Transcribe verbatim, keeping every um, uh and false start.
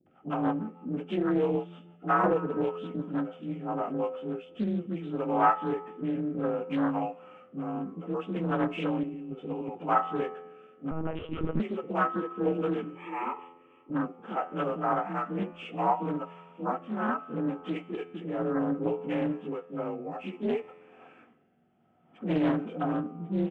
um, materials out of the book so you can see how that looks. There's two pieces of elastic in the journal. Um, the first thing that I'm showing you is a little plastic. Um, the piece of plastic folded in half, um, cut about a half inch off in the front half, and then taped it together on both ends with uh, washi tape. And um, these